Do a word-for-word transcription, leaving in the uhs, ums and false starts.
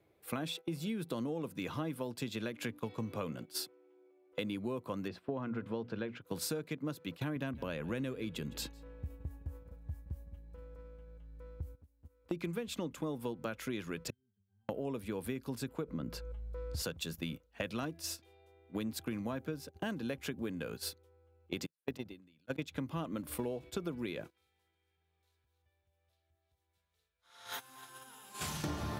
Flash is used on all of the high-voltage electrical components. Any work on this four hundred volt electrical circuit must be carried out by a Renault agent. The conventional twelve volt battery is retained for all of your vehicle's equipment, such as the headlights, windscreen wipers and electric windows. It is fitted in the luggage compartment floor to the rear.